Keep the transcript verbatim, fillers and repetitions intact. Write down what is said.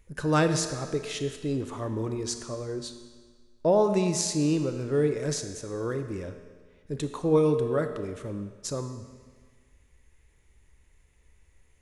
the kaleidoscopic shifting of harmonious colors, all these seem of the very essence of Arabia, and to coil directly from some